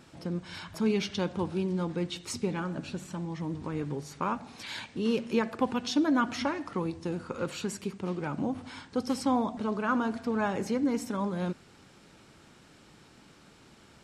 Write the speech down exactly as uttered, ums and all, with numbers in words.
tym, co jeszcze powinno być wspierane przez samorząd województwa. I jak popatrzymy na przekrój tych wszystkich programów, to to są programy, które z jednej strony